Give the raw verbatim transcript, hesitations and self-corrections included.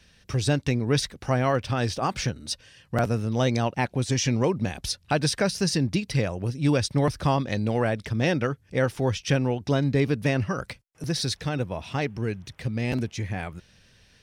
presenting risk-prioritized options rather than laying out acquisition roadmaps. I discussed this in detail with U S Northcom and NORAD commander, Air Force General Glenn David Van Herk. This is kind of a hybrid command that you have.